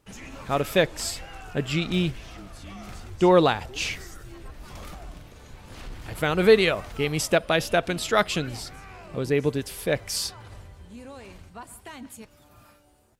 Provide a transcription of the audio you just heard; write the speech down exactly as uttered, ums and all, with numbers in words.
How to fix a G E door latch. I found a video, gave me step-by-step instructions. I was able to fix